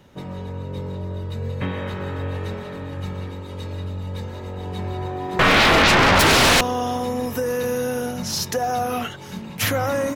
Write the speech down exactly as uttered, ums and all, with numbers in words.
All this doubt, trying